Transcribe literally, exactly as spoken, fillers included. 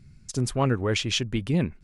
Constance wondered where she should begin.